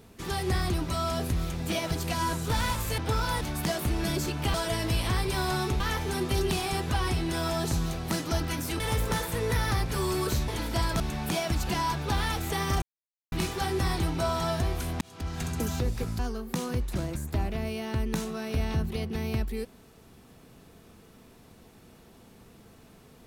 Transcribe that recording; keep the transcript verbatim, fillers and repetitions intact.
Твоя любовь, девочка, плачь, слезы на щеках, о нем, ах, но ты не поймешь, выплакать всю расмазы на душ. Девочка, плакса, прикла на любовь. Уже как головой твоя старая, новая, вредная прю.